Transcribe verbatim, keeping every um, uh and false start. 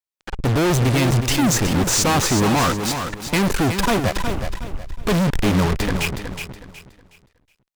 The boys began to tease him with saucy remarks and threw type at him, but he paid no attention.